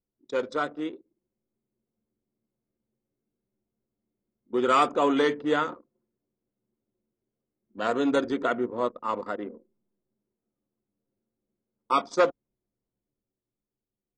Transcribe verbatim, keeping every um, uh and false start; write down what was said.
चर्चा की, गुजरात का उल्लेख किया। मैं हरविंदर जी का भी बहुत आभारी हूं। आप सब